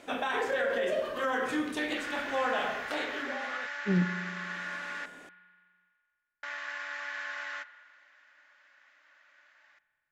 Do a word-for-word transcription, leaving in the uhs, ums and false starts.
The back staircase. There are two tickets to Florida. Take your mm.